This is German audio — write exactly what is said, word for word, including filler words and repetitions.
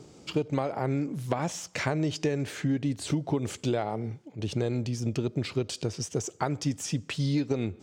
Schritt mal an, was kann ich denn für die Zukunft lernen? Und ich nenne diesen dritten Schritt, das ist das Antizipieren.